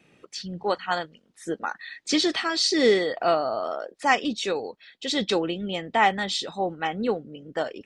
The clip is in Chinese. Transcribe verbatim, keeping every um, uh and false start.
听过他的名字嘛？其实他是呃，在一九就是九零年代那时候蛮有名的一